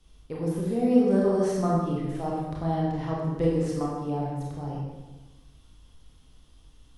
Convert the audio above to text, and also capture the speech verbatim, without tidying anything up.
It was the very littlest monkey who thought of a plan to help the biggest monkey out of his plight.